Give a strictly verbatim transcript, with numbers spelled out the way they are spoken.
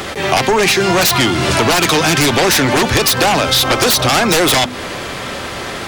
Operation Rescue with the radical anti-abortion group hits Dallas, but this time there's a